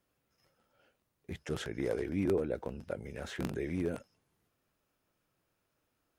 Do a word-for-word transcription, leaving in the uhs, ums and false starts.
Esto sería debido a la contaminación debida